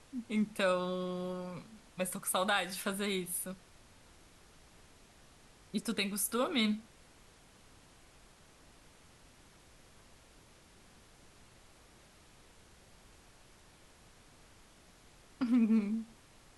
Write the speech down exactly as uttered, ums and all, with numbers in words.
Então, mas tô com saudade de fazer isso. E tu tem costume?